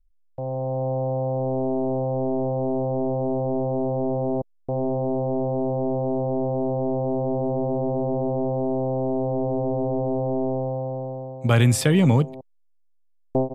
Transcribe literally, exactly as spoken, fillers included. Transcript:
But in stereo mode,